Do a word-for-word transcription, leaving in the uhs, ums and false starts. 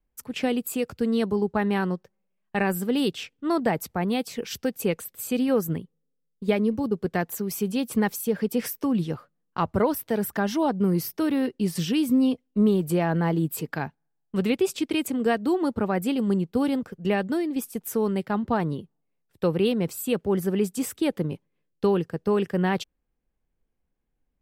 скучали те, кто не был упомянут. Развлечь, но дать понять, что текст серьезный. Я не буду пытаться усидеть на всех этих стульях, а просто расскажу одну историю из жизни медиа-аналитика. В две тысячи третьем году мы проводили мониторинг для одной инвестиционной компании. В то время все пользовались дискетами. Только-только начали